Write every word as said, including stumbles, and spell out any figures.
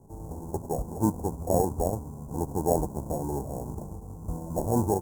It's on paper, all that, look at all the